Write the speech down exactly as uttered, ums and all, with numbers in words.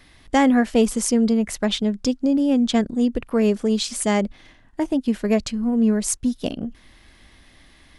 Then her face assumed an expression of dignity, and gently but gravely she said, "I think you forget to whom you are speaking."